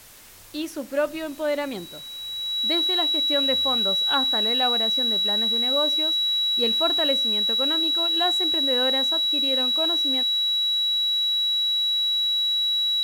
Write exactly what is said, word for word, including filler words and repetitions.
y su propio empoderamiento, desde la gestión de fondos hasta la elaboración de planes de negocios y el fortalecimiento económico. Las emprendedoras adquirieron conocimiento